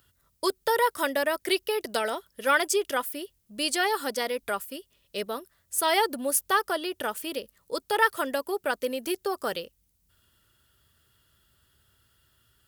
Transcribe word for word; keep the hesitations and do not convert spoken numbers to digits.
ଉତ୍ତରାଖଣ୍ଡର କ୍ରିକେଟ୍ ଦଳ ରଣଜୀ ଟ୍ରଫି, ବିଜୟ ହଜାରେ ଟ୍ରଫି ଏବଂ ସୟଦ ମୁସ୍ତାକ ଅଲି ଟ୍ରଫିରେ ଉତ୍ତରାଖଣ୍ଡକୁ ପ୍ରତିନିଧିତ୍ୱ କରେ ।